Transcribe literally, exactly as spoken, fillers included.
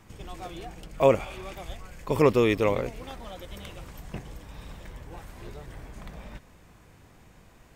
Que no cabía. Ahora, cógelo todo y te lo hagas.